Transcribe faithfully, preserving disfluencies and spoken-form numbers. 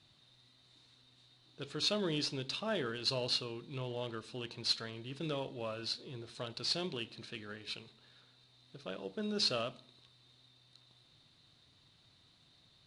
that for some reason the tire is also no longer fully constrained, even though it was in the front assembly configuration. If I open this up,